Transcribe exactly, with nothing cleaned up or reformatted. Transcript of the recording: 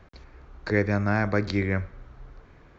кровяная багира